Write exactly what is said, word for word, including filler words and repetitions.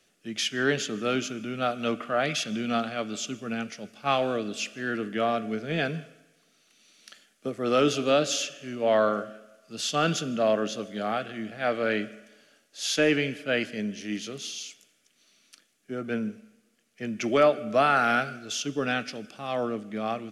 The experience of those who do not know Christ and do not have the supernatural power of the Spirit of God within. But for those of us who are the sons and daughters of God, who have a saving faith in Jesus, who have been indwelt by the supernatural power of God